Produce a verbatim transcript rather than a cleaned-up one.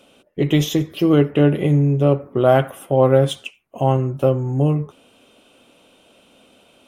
It is situated in the Black Forest on the Murg.